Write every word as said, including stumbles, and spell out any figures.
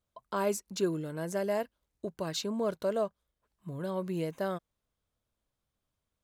आयज जेवलों ना जाल्यार उपाशीं मरतलों म्हूण हांव भियेतां.